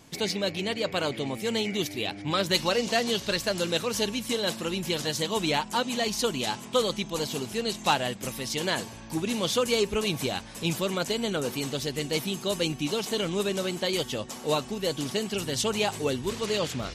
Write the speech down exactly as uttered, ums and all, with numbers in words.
y maquinaria para automoción e industria. Más de cuarenta años prestando el mejor servicio en las provincias de Segovia, Ávila y Soria. Todo tipo de soluciones para el profesional. Cubrimos Soria y provincia. Infórmate en el novecientos setenta y cinco veintidós cero nueve noventa y ocho o acude a tus centros de Soria o el Burgo de Osma.